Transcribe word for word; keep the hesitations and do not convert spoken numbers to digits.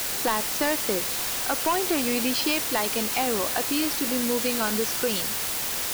Flat surface. A pointer usually shaped like an arrow appears to be moving on the screen.